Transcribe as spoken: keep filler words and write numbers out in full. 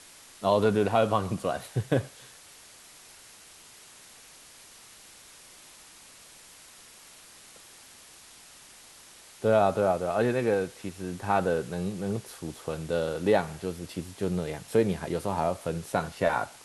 然后对对，他会帮你转。对啊，对啊，对啊，而且那个其实它的能能储存的量就是其实就那样，所以你还有时候还要分上下